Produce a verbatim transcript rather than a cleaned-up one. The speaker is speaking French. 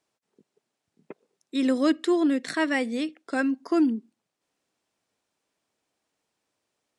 Il retourne travailler comme commis.